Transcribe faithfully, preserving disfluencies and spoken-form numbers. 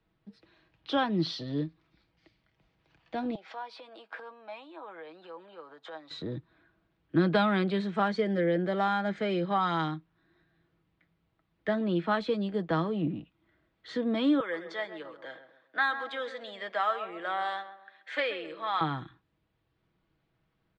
钻石。当你发现一颗没有人拥有的钻石，那当然就是发现的人的啦，那废话。当你发现一个岛屿是没有人占有的，那不就是你的岛屿了？废话。